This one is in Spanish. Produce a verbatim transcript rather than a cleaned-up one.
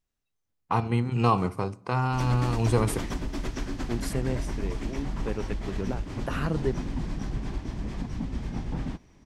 A mí, no, me falta un semestre. Un semestre. Uy, pero te cogió la tarde.